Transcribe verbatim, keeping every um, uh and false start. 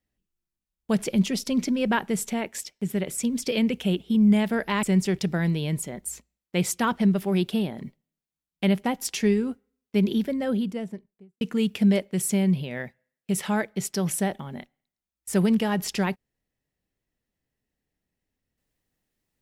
What's interesting to me about this text is that it seems to indicate he never asks the censer to burn the incense. They stop him before he can. And if that's true, then even though he doesn't physically commit the sin here, his heart is still set on it. So when God strikes